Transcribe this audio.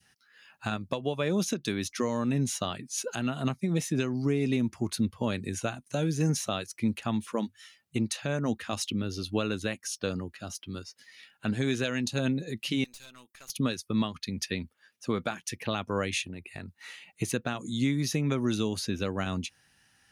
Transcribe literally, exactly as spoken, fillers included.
Um, but what they also do is draw on insights. And, and I think this is a really important point, is that those insights can come from internal customers as well as external customers. And who is their intern, key internal customer? It's the marketing team. So we're back to collaboration again. It's about using the resources around you